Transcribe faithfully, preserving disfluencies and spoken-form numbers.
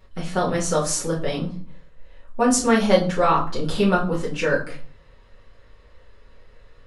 I felt myself slipping. Once my head dropped and came up with a jerk.